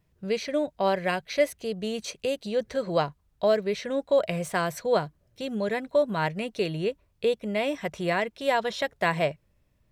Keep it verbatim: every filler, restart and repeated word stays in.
विष्णु और राक्षस के बीच एक युद्ध हुआ और विष्णु को एहसास हुआ कि मुरन को मारने के लिए एक नए हथियार की आवश्यकता है।